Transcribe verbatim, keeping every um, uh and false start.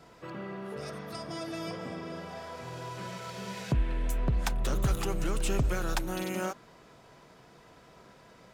Так как люблю тебя, родная.